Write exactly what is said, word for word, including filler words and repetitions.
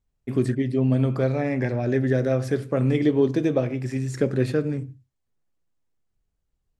कुछ भी जो मन हो कर रहे हैं, घर वाले भी ज्यादा सिर्फ पढ़ने के लिए बोलते थे, बाकी किसी चीज का प्रेशर नहीं।